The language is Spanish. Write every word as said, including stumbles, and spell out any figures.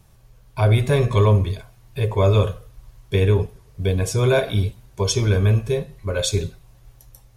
Habita en Colombia, Ecuador, Perú, Venezuela y, posiblemente, Brasil.